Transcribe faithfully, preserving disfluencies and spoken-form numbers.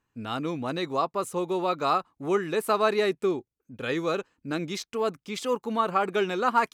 ನಾನು ಮನೆಗ್ ವಾಪಸ್ ಹೋಗೋವಾಗ ಒಳ್ಳೆ ಸವಾರಿ ಆಯ್ತು. ಡ್ರೈವರ್ ನಂಗಿಷ್ಟ್ವಾದ್ ಕಿಶೋರ್ ಕುಮಾರ್ ಹಾಡ್ಗಳ್ನೆಲ್ಲ ಹಾಕಿದ್ದ.